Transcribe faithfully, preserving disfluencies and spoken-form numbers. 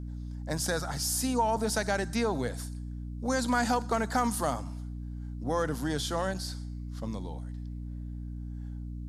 and says, I see all this I got to deal with. Where's my help going to come from? Word of reassurance from the Lord.